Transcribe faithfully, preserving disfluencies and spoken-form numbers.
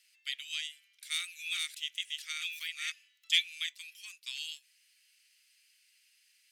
ไปด้วยข้างงูอาขีที่ที่ข้างไฟนะจึงไม่ต้องพ่อนต่อ